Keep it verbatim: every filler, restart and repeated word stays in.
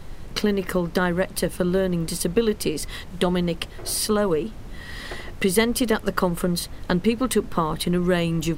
Clinical Director for Learning Disabilities, Dominic Slowey, presented at the conference, and people took part in a range of